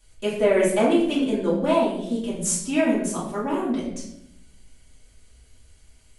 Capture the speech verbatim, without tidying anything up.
If there is anything in the way, he can steer himself around it.